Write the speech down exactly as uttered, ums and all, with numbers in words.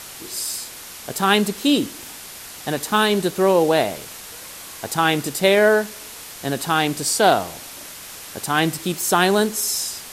a time to keep and a time to throw away, a time to tear and a time to sow, a time to keep silence